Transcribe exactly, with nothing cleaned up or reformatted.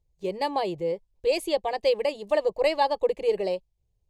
“என்னம்மா இது, பேசிய பணத்தை விட இவ்வளவு குறைவாகக் கொடுக்கிறீர்களே?